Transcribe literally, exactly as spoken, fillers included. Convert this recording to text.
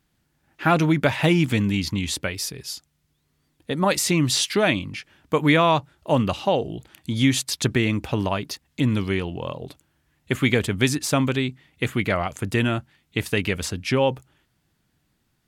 How do we behave in these new spaces? It might seem strange, but we are, on the whole, used to being polite in the real world. If we go to visit somebody, if we go out for dinner, if they give us a job,